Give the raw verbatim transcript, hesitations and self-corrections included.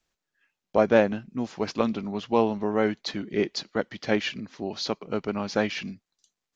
By then, North West London was well on the road to it reputation for suburbanisation.